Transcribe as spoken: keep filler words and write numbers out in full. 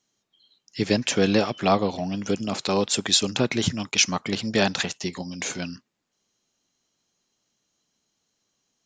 Eventuelle Ablagerungen würden auf Dauer zu gesundheitlichen und geschmacklichen Beeinträchtigungen führen.